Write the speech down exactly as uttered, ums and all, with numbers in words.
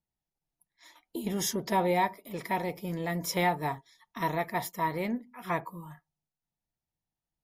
Hiru zutabeak elkarrekin lantzea da arrakastaren gakoa.